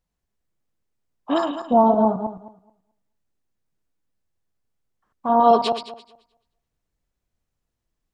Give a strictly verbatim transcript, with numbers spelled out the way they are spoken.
와, 아, 저,